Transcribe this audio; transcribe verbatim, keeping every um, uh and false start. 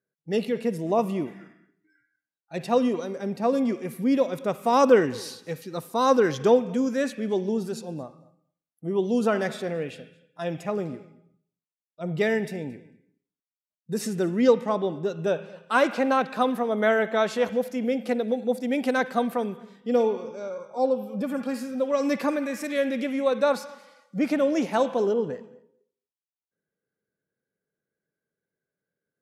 Make your kids love you. I tell you, I'm, I'm telling you, if we don't, if the fathers, if the fathers don't do this, we will lose this ummah. We will lose our next generation. I am telling you. I'm guaranteeing you. This is the real problem. The, the, I cannot come from America. Sheikh Mufti Min, can, Mufti Min cannot come from, you know, uh, all of different places in the world. And they come and they sit here and they give you a dars. We can only help a little bit.